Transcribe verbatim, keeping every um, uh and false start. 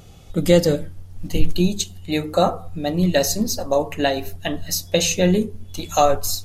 Together, they teach Luca many lessons about life and especially the arts.